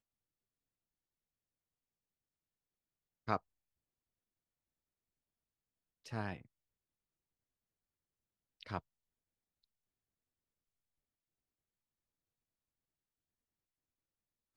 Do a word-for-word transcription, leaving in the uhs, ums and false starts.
ครับใช่ครับ